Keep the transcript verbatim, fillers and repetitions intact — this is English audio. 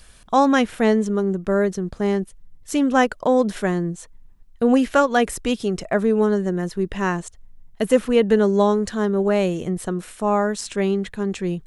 All my friends among the birds and plants seemed like old friends, and we felt like speaking to every one of them as we passed, as if we had been a long time away in some far, strange country.